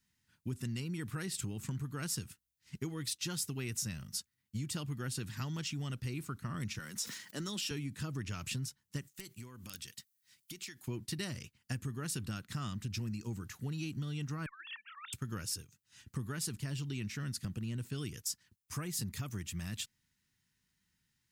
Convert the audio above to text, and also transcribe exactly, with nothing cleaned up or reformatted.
with the Name Your Price tool from Progressive. It works just the way it sounds. You tell Progressive how much you want to pay for car insurance, and they'll show you coverage options that fit your budget. Get your quote today at Progressive dot com to join the over twenty-eight million drivers. Progressive. Progressive Casualty Insurance Company and Affiliates. Price and coverage match.